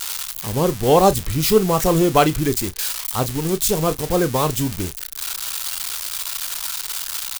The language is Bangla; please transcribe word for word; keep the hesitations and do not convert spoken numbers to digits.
আমার বর আজ ভীষণ মাতাল হয়ে বাড়ি ফিরেছে। আজ মনে হচ্ছে আমার কপালে মার জুটবে।